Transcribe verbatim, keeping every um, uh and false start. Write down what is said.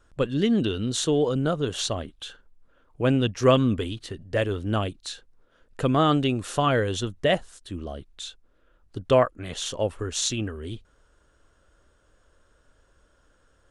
But Linden saw another sight, when the drum beat at dead of night, commanding fires of death to light the darkness of her scenery.